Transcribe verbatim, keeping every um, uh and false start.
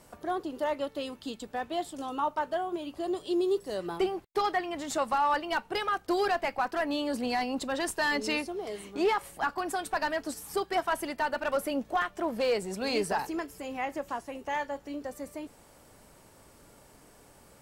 Pronto, entrega, eu tenho o kit para berço normal, padrão americano e minicama. Tem toda a linha de enxoval, a linha prematura até quatro aninhos, linha íntima gestante. Isso mesmo. E a, a condição de pagamento super facilitada para você em quatro vezes, Luísa. Acima de cem reais eu faço a entrada, trinta, sessenta...